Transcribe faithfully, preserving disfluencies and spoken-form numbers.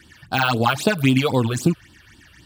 uh, watch that video or listen